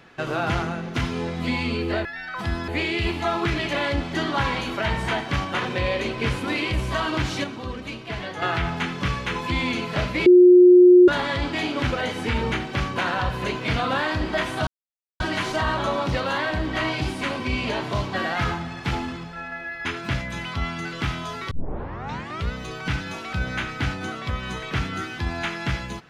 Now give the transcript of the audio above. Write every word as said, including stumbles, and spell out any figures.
Viva, viva o imigrante lá em França, América e Suíça, Luxemburgo e Canadá. Viva, viva, mandem no Brasil, na África e na Holanda, só onde estava onde ele anda e se um dia voltará.